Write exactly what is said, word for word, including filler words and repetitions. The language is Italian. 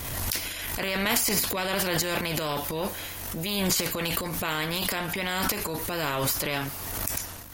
Riammesso in squadra tre giorni dopo, vince con i compagni campionato e Coppa d'Austria.